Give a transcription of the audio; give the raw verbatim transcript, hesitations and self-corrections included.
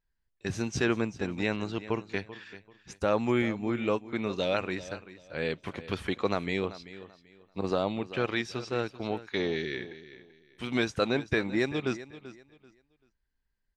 Es en serio, me entendían, no sé por qué. Estaba muy, muy loco y nos daba risa, eh, porque pues fui con amigos. Nos daba mucha risa, o sea, como que, pues me están entendiendo, les,